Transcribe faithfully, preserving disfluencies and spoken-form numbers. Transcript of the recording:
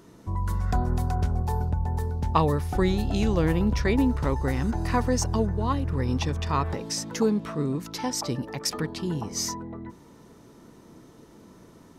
Our free e-learning training program covers a wide range of topics to improve testing expertise.